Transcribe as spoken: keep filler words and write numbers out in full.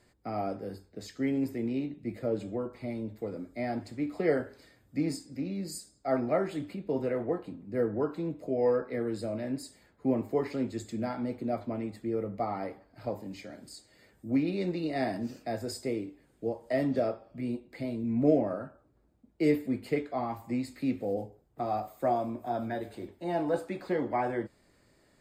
uh, the, the screenings they need because we're paying for them. And to be clear, these, these are largely people that are working. They're working poor Arizonans who unfortunately just do not make enough money to be able to buy health insurance. We, in the end, as a state, will end up being paying more if we kick off these people uh, from uh, Medicaid. And let's be clear why they're